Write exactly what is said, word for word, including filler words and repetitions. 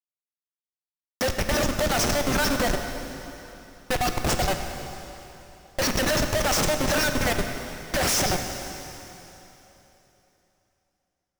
El tener un corazón grande te va a costar. El tener un corazón grande pesa.